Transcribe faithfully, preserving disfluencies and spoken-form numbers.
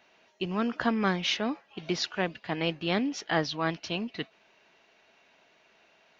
In one commercial, he described Canadians as wanting to